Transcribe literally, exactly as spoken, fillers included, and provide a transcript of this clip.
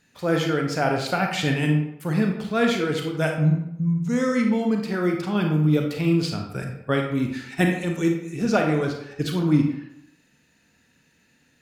pleasure and satisfaction. And for him, pleasure is that very momentary time when we obtain something, right? We and, and his idea was it's when we